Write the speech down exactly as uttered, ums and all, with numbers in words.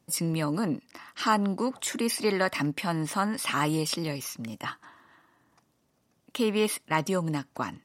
증명은 한국 추리 스릴러 단편선 사에 실려 있습니다. 케이비에스 라디오 문학관,